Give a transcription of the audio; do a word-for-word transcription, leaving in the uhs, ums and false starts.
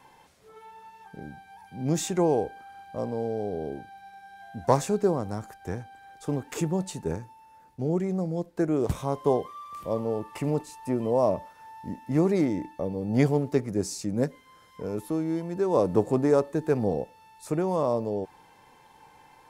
むしろあの場所ではなくてその気持ちでモーリーの持ってるハートあの気持ちっていうのはよりあの日本的ですしね、そういう意味ではどこでやっててもそれはあの